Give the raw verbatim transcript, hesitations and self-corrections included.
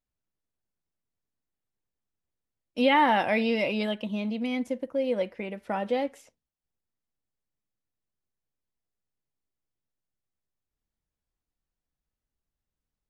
Yeah, are you are you like a handyman typically, like creative projects?